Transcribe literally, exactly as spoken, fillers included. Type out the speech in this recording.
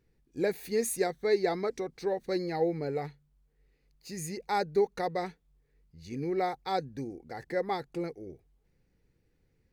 Le fia sia ƒe yametɔtrɔ ƒe nyawo me la, tsizi ado kaba, dzinu la ado gake maklẽ o.